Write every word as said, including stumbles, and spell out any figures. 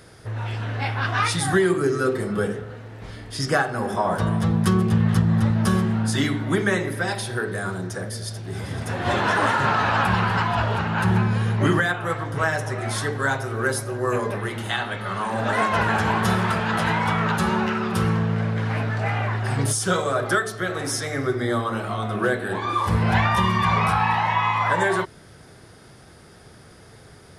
She's real good looking, but she's got no heart. See, we manufacture her down in Texas to be. We wrap her up in plastic and ship her out to the rest of the world to wreak havoc on all mankind. So uh, Dierks Bentley's singing with me on on the record, and there's a.